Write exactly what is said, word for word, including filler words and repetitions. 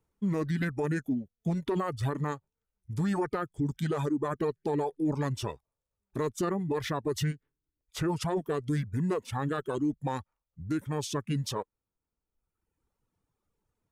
नदीले बनेको कुन्तला झरना दुईवटा खुड्किलाहरूबाट तल ओर्लन्छ र चरम वर्षापछि छेउछाउका दुई भिन्न छाँगाका रूपमा देख्न सकिन्छ।